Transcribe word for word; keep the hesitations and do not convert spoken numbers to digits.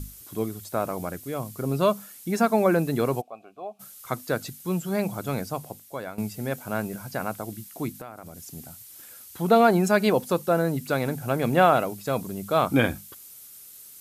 부도덕의 소치다라고 말했고요. 그러면서 이 사건 관련된 여러 법관들도 각자 직분 수행 과정에서 법과 양심에 반하는 일을 하지 않았다고 믿고 있다라고 말했습니다. 부당한 인사 개입 없었다는 입장에는 변함이 없냐라고 기자가 물으니까 네.